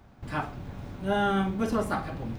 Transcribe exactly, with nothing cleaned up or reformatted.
ครับเบอร์โทรศัพท์ครับผม